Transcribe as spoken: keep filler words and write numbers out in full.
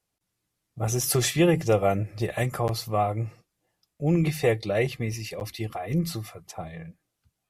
Was ist so schwierig daran, die Einkaufswagen ungefähr gleichmäßig auf die Reihen zu verteilen?